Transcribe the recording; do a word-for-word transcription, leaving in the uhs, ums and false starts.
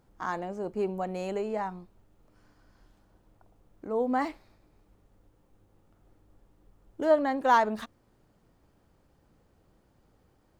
อ่านหนังสือพิมพ์วันนี้หรือยังรู้ไหมเรื่องนั้นกลายเป็น